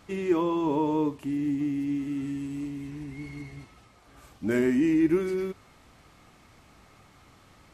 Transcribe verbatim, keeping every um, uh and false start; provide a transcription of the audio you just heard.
よきネイル